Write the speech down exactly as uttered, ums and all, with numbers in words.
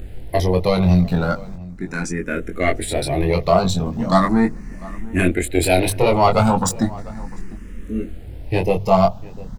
asuva toinen henkilö pitää siitä, että kaapissa olisi aina jotain silloin kun tarvii. Ja hän pystyy säännöstelemään aika helposti. Ja tota,